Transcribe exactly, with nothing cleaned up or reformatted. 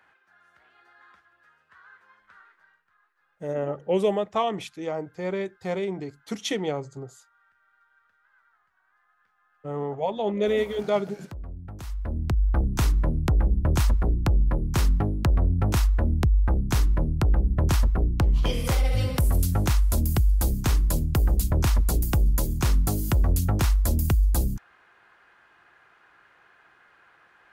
Ee, o zaman tamam işte yani T R, T R indeks. Türkçe mi yazdınız? Ee, Valla onu nereye gönderdiniz?